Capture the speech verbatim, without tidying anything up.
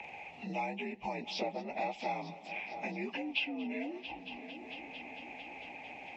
ninety point seven F M, and you can tune in